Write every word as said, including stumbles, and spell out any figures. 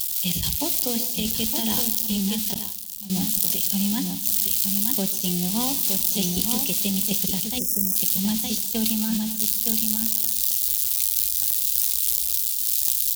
サポートをしていけたらいいなと思っております。コーチングをぜひ受けてみてください。お待ちしております。